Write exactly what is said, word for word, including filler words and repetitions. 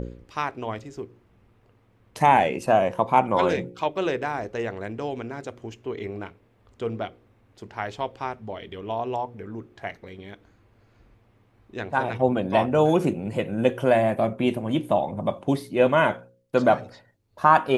พลาดน้อยที่สุดใช่ใช่เขาพลาดน้อยเขาก็เลยได้แต่อย่างแลนโดมันน่าจะพุชตัวเองหนักจนแบบสุดท้ายชอบพลาดบ่อยเดี๋ยวล้อล็อกเดี๋ยวหลุดแทร็กอะไรเงี้ยอย่างใช่ผมเหมือนแลนโดถึงเห็นเลคแคลร์ตอนปีสองพันยี่สิบสองครับแบบพุชเยอะมากจนแบบพลาดเอ